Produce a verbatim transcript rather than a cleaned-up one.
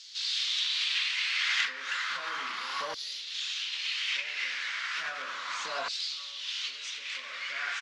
Cody, Cody, Kevin, Seth, Christopher,